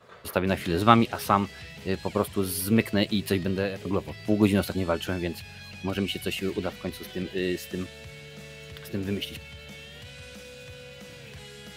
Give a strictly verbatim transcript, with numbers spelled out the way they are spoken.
zostawię na chwilę z wami, a sam po prostu zmyknę i coś będę reglował. Pół godziny ostatnio walczyłem, więc może mi się coś uda w końcu z tym, z tym, z tym wymyślić.